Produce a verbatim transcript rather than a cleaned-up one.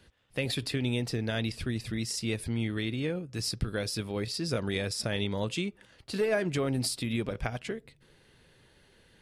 Thanks for tuning in to ninety-three point three C F M U Radio. This is Progressive Voices. I'm Riaz Saini Malji. Today I'm joined in studio by Patrick.